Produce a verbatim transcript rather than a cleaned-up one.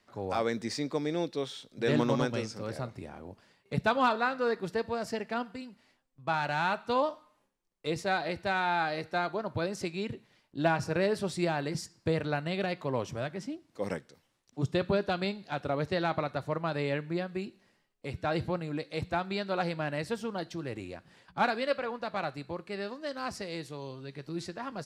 a veinticinco minutos del, del Monumento, Monumento de, Santiago. de Santiago. Estamos hablando de que usted puede hacer camping barato. Esa, esta, esta, bueno, pueden seguir las redes sociales Perla Negra Ecolodge, ¿verdad que sí? Correcto. Usted puede también, a través de la plataforma de Airbnb, está disponible, están viendo las imágenes. Eso es una chulería. Ahora viene pregunta para ti, porque ¿de dónde nace eso de que tú dices, déjame